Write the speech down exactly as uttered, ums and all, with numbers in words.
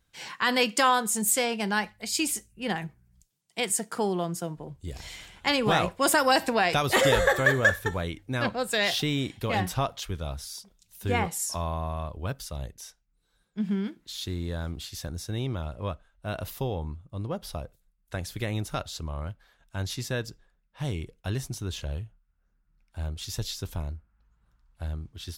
And they dance and sing, and like she's, you know, it's a cool ensemble. Yeah. Anyway, well, was that worth the wait? That was yeah, very worth the wait. Now, was it? She got yeah. in touch with us through yes. our website. Mm-hmm. She um, she sent us an email, well, uh, a form on the website. Thanks for getting in touch, Samara. And she said, "Hey, I listened to the show." Um, she said she's a fan, um, which is